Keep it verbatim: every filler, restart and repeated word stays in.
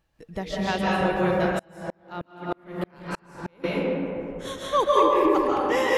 that she has a boyfriend that's um,